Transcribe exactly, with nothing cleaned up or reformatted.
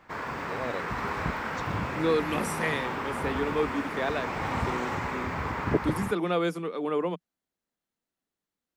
No, no sé, no sé, yo no me dije, ala. ¿Tú hiciste alguna vez una, alguna broma?